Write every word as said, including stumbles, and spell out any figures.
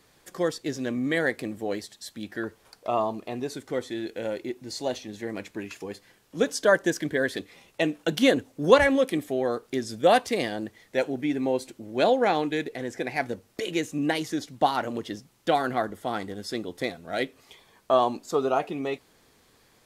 of course, is an American-voiced speaker, um, and this, of course, is, uh, it, the Celestion is very much British voice. Let's start this comparison. And again, what I'm looking for is the ten that will be the most well-rounded and is going to have the biggest, nicest bottom, which is darn hard to find in a single ten, right? Um, so that I can make